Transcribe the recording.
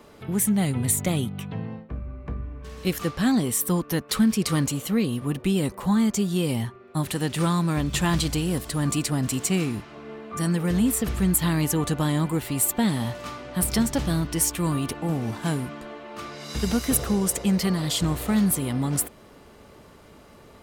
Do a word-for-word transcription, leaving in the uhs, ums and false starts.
was no mistake. If the palace thought that twenty twenty-three would be a quieter year after the drama and tragedy of twenty twenty-two, then the release of Prince Harry's autobiography Spare has just about destroyed all hope. The book has caused international frenzy amongst